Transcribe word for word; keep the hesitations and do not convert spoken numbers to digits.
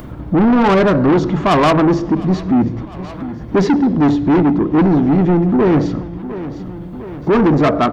Não era Deus que falava nesse tipo de espírito. Esse tipo de espírito, eles vivem de doença. Quando eles atacam